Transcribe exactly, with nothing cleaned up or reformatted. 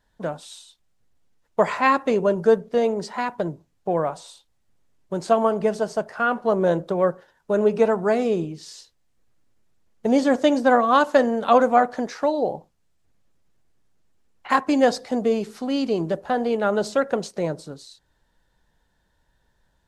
us. We're happy when good things happen for us. When someone gives us a compliment or when we get a raise. And these are things that are often out of our control. Happiness can be fleeting depending on the circumstances.